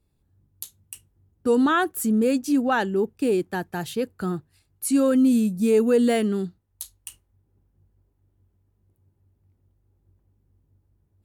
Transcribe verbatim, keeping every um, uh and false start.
Tòmátì méjì wà lókè tàtàṣé kan tí ó ní igi ewé lẹ́nu.